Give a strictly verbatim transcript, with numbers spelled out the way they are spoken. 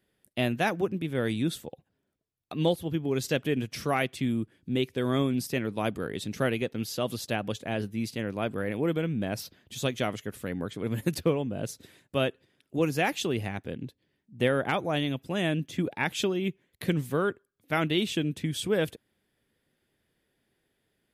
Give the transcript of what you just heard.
And that wouldn't be very useful. Multiple people would have stepped in to try to make their own standard libraries and try to get themselves established as the standard library. And it would have been a mess, just like JavaScript frameworks. It would have been a total mess. But what has actually happened, they're outlining a plan to actually convert Foundation to Swift.